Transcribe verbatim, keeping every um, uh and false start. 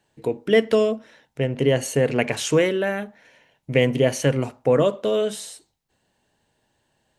completo, vendría a ser la cazuela, vendría a ser los porotos